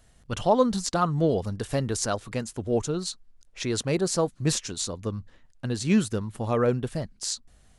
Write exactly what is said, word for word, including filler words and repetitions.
But Holland has done more than defend herself against the waters. She has made herself mistress of them, and has used them for her own defence.